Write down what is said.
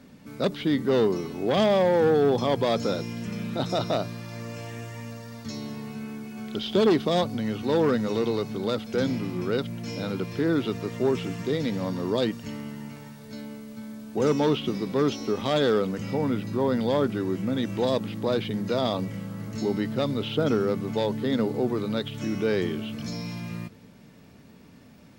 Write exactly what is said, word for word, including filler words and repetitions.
Up she goes. Wow, how about that? The steady fountaining is lowering a little at the left end of the rift, and it appears that the force is gaining on the right. Where most of the bursts are higher and the cone is growing larger with many blobs splashing down, will become the center of the volcano over the next few days.